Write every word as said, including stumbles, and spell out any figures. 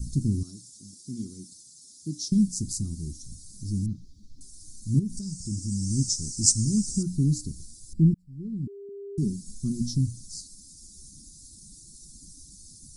Particular life, at any rate, the chance of salvation is enough. No fact in human nature is more characteristic than its willingness to live on a chance.